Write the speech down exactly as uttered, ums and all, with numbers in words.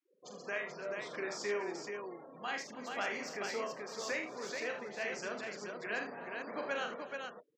uns dez anos, cresceu mais que muitos países, cresceu cem por cento em dez anos, que é muito grande. Ficou operando, ficou operando.